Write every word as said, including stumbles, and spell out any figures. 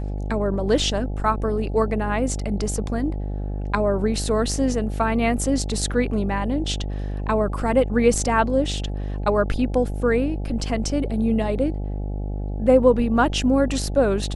our militia properly organized and disciplined, our resources and finances discreetly managed, our credit reestablished, our people free, contented, and united, they will be much more disposed